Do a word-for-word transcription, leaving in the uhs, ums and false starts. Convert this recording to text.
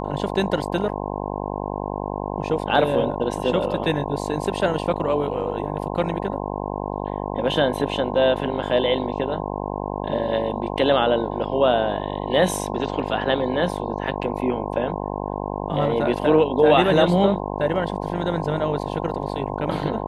انا شفت انترستيلر وشفت عارفه انترستيلر شفت تينت، بس انسبشن انا مش فاكره قوي يعني، فكرني بيه كده يا باشا. انسبشن ده فيلم خيال علمي كده، آه بيتكلم على اللي هو ناس بتدخل في احلام الناس وتتحكم فيهم، فاهم؟ اه يعني بيدخلوا جوه احلامهم. تقريبا انا شفت الفيلم ده من زمان قوي بس مش فاكر تفاصيله. كمل كده.